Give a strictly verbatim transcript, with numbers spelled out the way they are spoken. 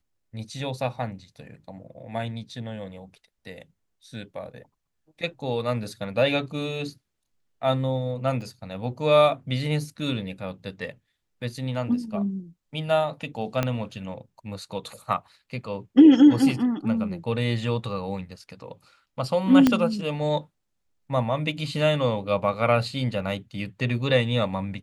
日常茶飯事というか、もう毎日のように起きてて、スーパーで。結構、なんですかね、大学、あの、なんですかね、僕はビジネススクールに通ってて、別に何うですか、んうん。みんな結構お金持ちの息子とか、結構うんうんごし、うんなんかね、うんうん。ご令嬢とかが多いんですけど、まあそんうな人たちんでも、まあ万引きしないのがバカらしいんじゃないって言ってるぐらいには万引